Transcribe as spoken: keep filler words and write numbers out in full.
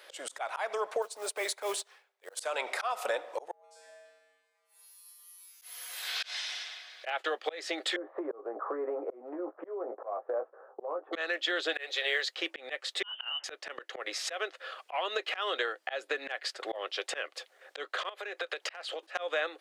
Scott Heidler reports on the Space Coast. They are sounding confident over. After replacing two seals and creating a new fueling process, launch managers and engineers keeping next Tuesday, September twenty-seventh, on the calendar as the next launch attempt. They're confident that the test will tell them